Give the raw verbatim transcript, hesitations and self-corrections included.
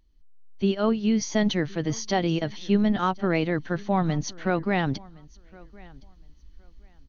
The O U Center for the Study of Human Operator Performance programmed